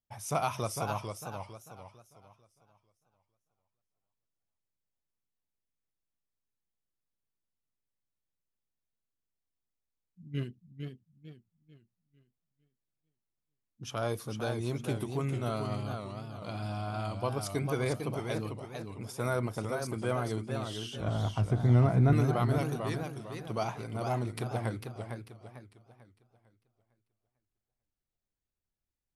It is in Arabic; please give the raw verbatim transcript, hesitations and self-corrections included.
بحسها احلى الصراحه. مم. مم. مم. مم. مش عارف صدقني، يمكن تكون آه آه بره اسكندريه بتبقى حلوه، بس انا لما اكلتها في اسكندريه ما عجبتنيش. آه حسيت ان انا ان انا اللي بعملها في البيت بتبقى احلى، ان انا بعمل الكبده حلو.